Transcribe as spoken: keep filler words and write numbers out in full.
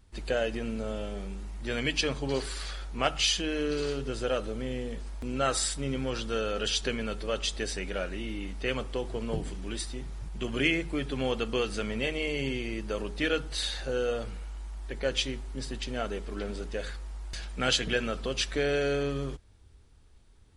Така един а, динамичен, хубав матч да зарадваме. Нас ние не може да разчитаме на това, че те са играли. И те имат толкова много футболисти добри, които могат да бъдат заменени и да ротират. А, така че мисля, че няма да е проблем за тях. Наша гледна точка